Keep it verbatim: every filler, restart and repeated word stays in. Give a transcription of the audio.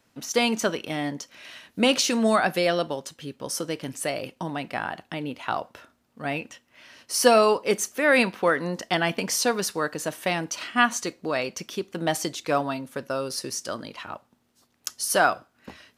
Staying till the end makes you more available to people so they can say, oh my God, I need help, right? So it's very important, and I think service work is a fantastic way to keep the message going for those who still need help. So